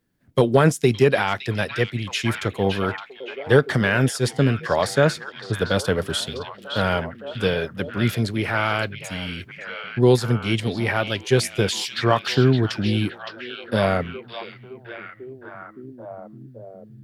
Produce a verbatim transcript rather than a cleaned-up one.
But once they did act and that deputy chief took over, their command system and process was the best I've ever seen. Um, the the briefings we had, the rules of engagement we had, like just the structure which we um,